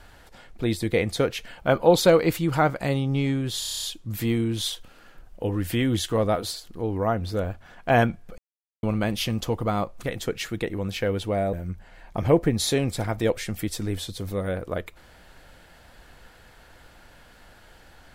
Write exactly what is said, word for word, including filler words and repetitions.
please do get in touch. Um, also, if you have any news, views, or reviews, God, that's all rhymes there. Um, you want to mention, talk about, get in touch, we'll get you on the show as well. Um, I'm hoping soon to have the option for you to leave sort of uh, like